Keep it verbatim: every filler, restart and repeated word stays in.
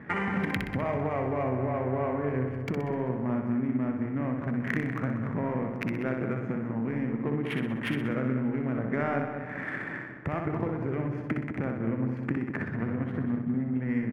וואו וואו וואו וואו וואו, ערב טוב, מאזינים, מאזינות, חניכים, חניכות, קהילת הדסה נעורים וכל מי שמקשיב לרדיו נעורים על הגל. פעם בחודש זה לא מספיק קצת, זה לא מספיק, אבל זה מה שאתם נותנים לי